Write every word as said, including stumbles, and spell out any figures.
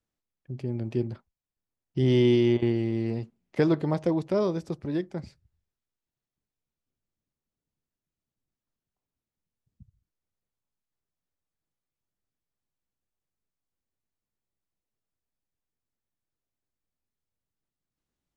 Entiendo, entiendo. ¿Y qué es lo que más te ha gustado de estos proyectos?